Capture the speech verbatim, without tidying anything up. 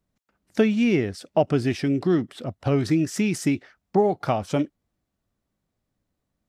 For years, opposition groups opposing Sisi broadcast from